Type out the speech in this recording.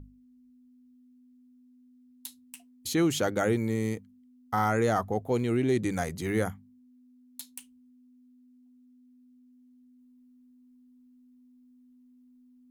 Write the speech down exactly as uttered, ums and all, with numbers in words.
Shehu Shagari ni ààrẹ àkọ́kọ́ ní orílẹ̀-èdè Nàìjíríà.